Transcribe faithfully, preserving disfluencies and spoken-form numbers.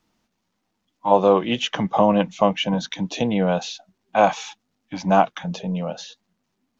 Although each component function is continuous, "f" is not continuous.